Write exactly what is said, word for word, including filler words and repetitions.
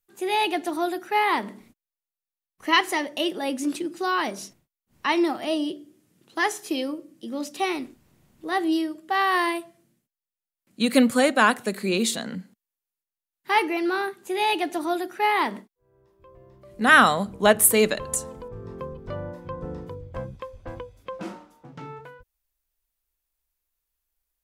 Today I got to hold a crab. Crabs have eight legs and two claws. I know eight plus two equals ten. Love you. Bye. You can play back the creation. Hi, Grandma. Today I got to hold a crab. Now, let's save it.